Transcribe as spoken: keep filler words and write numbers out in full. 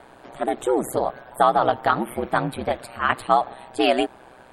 他的住所遭到了港府当局的查抄，这也令